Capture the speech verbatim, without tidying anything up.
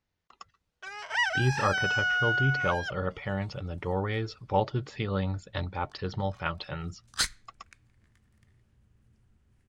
These architectural details are apparent in the doorways, vaulted ceilings, and baptismal fountains.